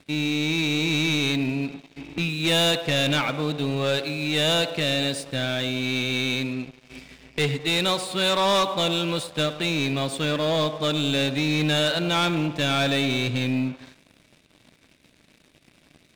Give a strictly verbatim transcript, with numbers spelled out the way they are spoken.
إياك نعبد وإياك نستعين اهدنا الصراط المستقيم صراط الذين أنعمت عليهم